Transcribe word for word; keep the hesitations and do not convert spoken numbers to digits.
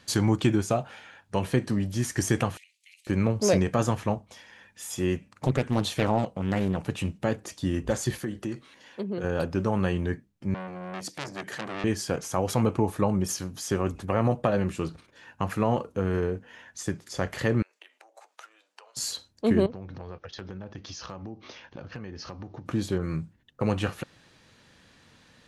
se moquer de ça, dans le fait où ils disent que c'est un flan, que non, ce Ouais. n'est pas un flan. C'est complètement différent. On a une, en fait une pâte qui est assez feuilletée. Mmh Euh, dedans, on a une, une espèce de crème brûlée. Ça, ça ressemble un peu au flan, mais c'est c'est vraiment pas la même chose. Un flan, euh, c'est, sa crème est beaucoup plus dense que Mmh donc dans un pâtissier de natte et qui sera beau. La crème, elle sera beaucoup plus, euh, comment dire,